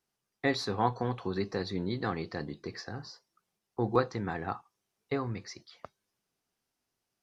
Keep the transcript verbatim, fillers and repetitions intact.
Elle se rencontre aux États-Unis dans l'État du Texas, au Guatemala et au Mexique.